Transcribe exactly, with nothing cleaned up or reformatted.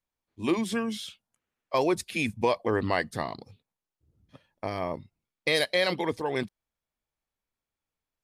Losers, oh, it's Keith Butler and Mike Tomlin. Um, and, and I'm going to throw in